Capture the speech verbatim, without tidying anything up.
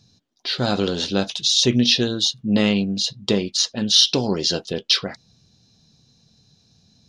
Travelers left signatures, names, dates, and stories of their trek.